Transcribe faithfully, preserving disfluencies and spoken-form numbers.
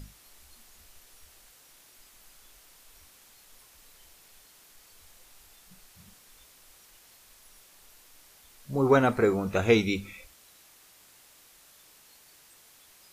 Muy buena pregunta, Heidi.